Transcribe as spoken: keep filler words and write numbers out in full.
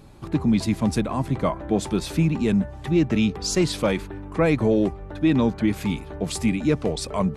Die Kommissie van Suid-Afrika, posbus vier een twee drie ses vyf, Craig Hall twee nul twee vier of stuur 'n e-pos aan